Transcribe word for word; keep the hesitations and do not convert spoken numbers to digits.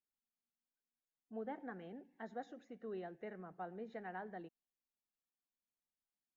Modernament es va substituir el terme pel més general delinqüent.